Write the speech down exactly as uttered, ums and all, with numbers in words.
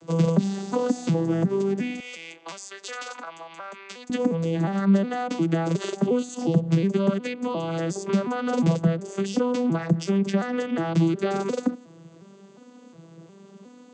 میدونی همه نبودم بس خوب میدادی با اسم منم آمد فشار اومد چون کمه نبودم